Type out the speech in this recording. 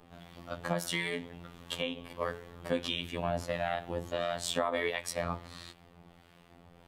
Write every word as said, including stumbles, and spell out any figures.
a custard cake or cookie, if you want to say that, with a strawberry exhale.